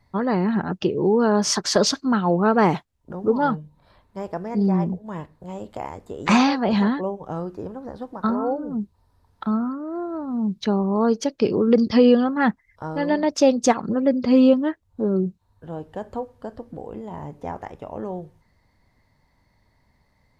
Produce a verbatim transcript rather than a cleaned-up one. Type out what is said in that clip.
Đó là hả kiểu ờ, sặc sỡ sắc màu hả bà, Đúng đúng không? rồi, ngay cả mấy Ừ. anh trai cũng mặc, ngay cả chị giám À đốc vậy cũng mặc hả? luôn, ừ, chị giám đốc sản xuất mặc luôn. À, à, trời ơi chắc kiểu linh thiêng lắm ha. nó nó Ừ, nó trang trọng, nó linh thiêng á. Ừ. rồi kết thúc kết thúc buổi là trao tại chỗ luôn.